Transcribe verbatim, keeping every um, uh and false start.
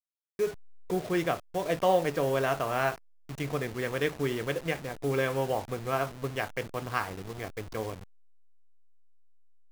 คือกูคุยกับพวกไอ้โต้งไอ้โจไปแล้วแต่ว่าจริงๆคนอื่นกูยังไม่ได้คุยยังไม่เนี่ยเนี่ยกูเลยมาบอกมึงว่ามึงอยากเป็นคนถ่ายหรือมึงอยากเป็นโจร